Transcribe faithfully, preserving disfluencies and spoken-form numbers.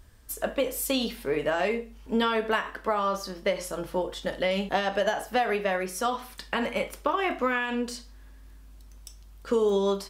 It's a bit see-through though. No black bras with this, unfortunately. Uh, but that's very, very soft. And it's by a brand called